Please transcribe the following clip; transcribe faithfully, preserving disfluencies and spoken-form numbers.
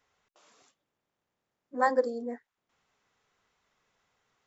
на гриле